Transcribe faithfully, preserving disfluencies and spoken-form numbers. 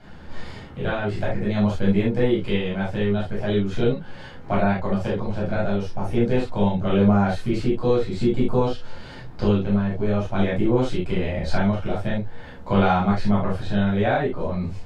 Era la visita que teníamos pendiente y que me hace una especial ilusión para conocer cómo se trata a los pacientes con problemas físicos y psíquicos, todo el tema de cuidados paliativos, y que sabemos que lo hacen con la máxima profesionalidad y con